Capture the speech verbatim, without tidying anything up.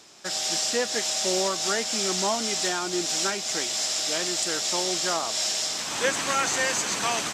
They're specific for breaking ammonia down into nitrates. That is their sole job. This process is called